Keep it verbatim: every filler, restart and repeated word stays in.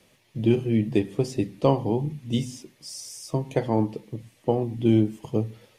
deux rue des Fossés Tanrot, dix, cent quarante Vendeuvre